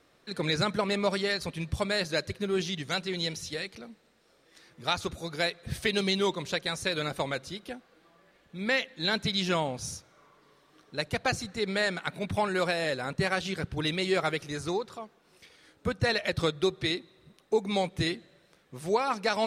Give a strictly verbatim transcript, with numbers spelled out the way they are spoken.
comme les implants mémoriels sont une promesse de la technologie du vingt et unième siècle, grâce aux progrès phénoménaux, comme chacun sait, de l'informatique, mais l'intelligence, la capacité même à comprendre le réel, à interagir pour les meilleurs avec les autres, peut-elle être dopée, augmentée, voire garantie